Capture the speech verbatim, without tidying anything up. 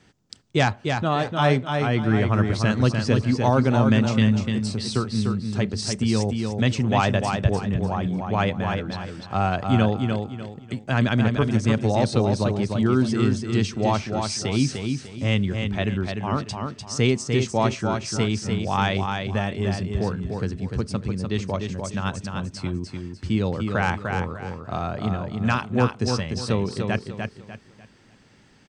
Yeah, yeah. No, I, I, I, I agree one hundred percent. Like you said, if you are going to mention it's a certain type of steel, mention why that's important and why why it matters. Uh, you know, you know. I mean, a perfect example also is like if yours is dishwasher safe and your competitors aren't, say it's dishwasher safe and why that is important. Because if you put something in the dishwasher that's not, it's going to peel or crack or uh, you know not work the same. So that that.